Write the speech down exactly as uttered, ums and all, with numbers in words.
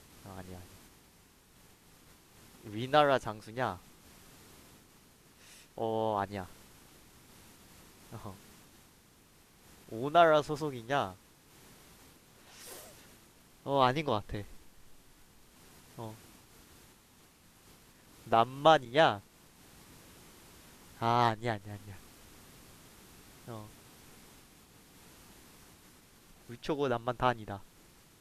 아, 아니야. 위나라 장수냐? 어, 아니야. 어. 오나라 소속이냐? 어, 아닌 것 같아. 어. 남만이냐? 아, 아니야, 아니야, 아니야. 어. 위초고 남만 다 아니다.